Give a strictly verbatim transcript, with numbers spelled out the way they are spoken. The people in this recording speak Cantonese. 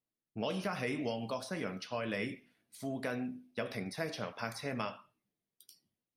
我依家喺旺角西洋菜里，附近有停車場泊車嗎